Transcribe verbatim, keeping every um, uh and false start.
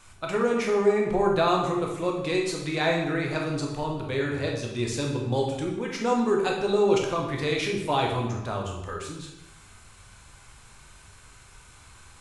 A torrential rain poured down from the floodgates of the angry heavens upon the bared heads of the assembled multitude, which numbered at the lowest computation five hundred thousand persons.